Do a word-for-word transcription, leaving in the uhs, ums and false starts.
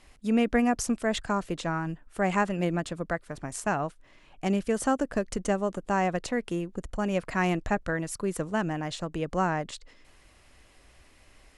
You may bring up some fresh coffee, John, for I haven't made much of a breakfast myself, and if you'll tell the cook to devil the thigh of a turkey with plenty of cayenne pepper and a squeeze of lemon, I shall be obliged."